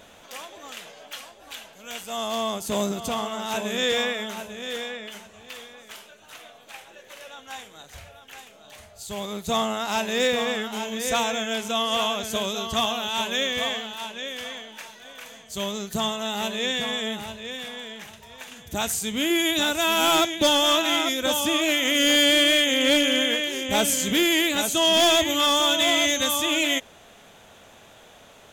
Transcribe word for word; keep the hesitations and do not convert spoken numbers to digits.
رضا سلطان علی سلطان علی موسر رضا سلطان علی سلطان علی تسبیح ربانی رسید تسبیح سبحانی رسید